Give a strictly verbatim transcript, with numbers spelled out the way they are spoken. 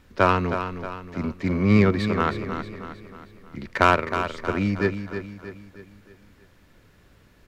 Lontano tintinnio di sonagli, il carro stride,